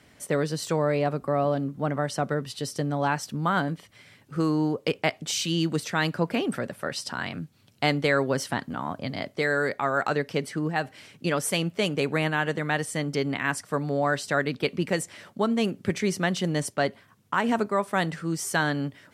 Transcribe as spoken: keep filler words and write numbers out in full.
There was a story of a girl in one of our suburbs just in the last month who she was trying cocaine for the first time. And there was fentanyl in it. There are other kids who have, you know, same thing. They ran out of their medicine, didn't ask for more, started get because one thing, Patrice mentioned this, but I have a girlfriend whose son